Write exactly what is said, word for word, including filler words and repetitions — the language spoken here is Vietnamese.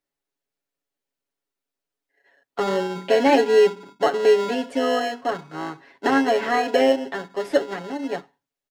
Ờ, cái này thì bọn mình đi chơi khoảng, ờ, ba ngày hai đêm, à, có rượu ngắn không nhỉ?